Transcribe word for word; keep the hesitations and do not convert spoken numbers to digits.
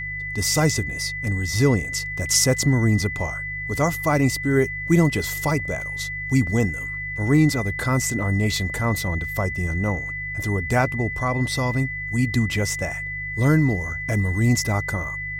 decisiveness, and resilience that sets Marines apart. With our fighting spirit, we don't just fight battles, we win them. Marines are the constant our nation counts on to fight the unknown. And through adaptable problem solving, we do just that. Learn more at marines dot com.